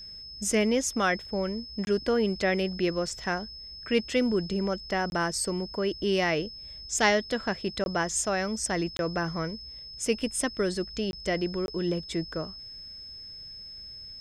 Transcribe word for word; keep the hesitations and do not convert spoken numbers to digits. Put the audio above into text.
যেনে স্মাৰ্টফোন, দ্ৰুত ইণ্টাৰনেট ব্যৱস্থা, কৃত্ৰিম বুদ্ধিমত্তা বা চমুকৈ এ আই, স্বায়ত্তশাসিত বা স্বয়ংচালিত বাহন, চিকিৎসা প্ৰযুক্তি ইত্যাদিবোৰ উল্লেখযোগ্য।